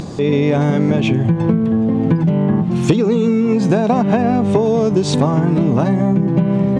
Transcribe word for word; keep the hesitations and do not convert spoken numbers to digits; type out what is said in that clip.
I measure feelings that I have for this fine land.